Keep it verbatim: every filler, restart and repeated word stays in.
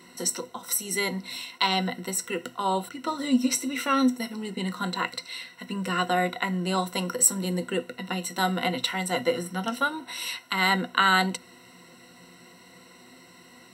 So it's still off season. Um, this group of people who used to be friends but they haven't really been in contact have been gathered, and they all think that somebody in the group invited them, and it turns out that it was none of them. Um, and